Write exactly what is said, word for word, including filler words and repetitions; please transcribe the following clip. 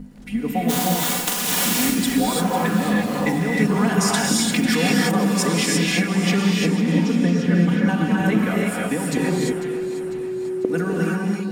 Beautiful reform. Use water and then, and they'll do the rest. We control fertilization, temperature, and all the things you might not even think of. They'll do it. Literally.